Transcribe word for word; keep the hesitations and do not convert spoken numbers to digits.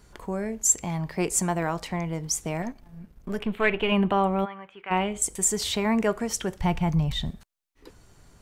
chords and create some other alternatives there. I'm looking forward to getting the ball rolling with you guys. This is Sharon Gilchrist with Peghead Nation.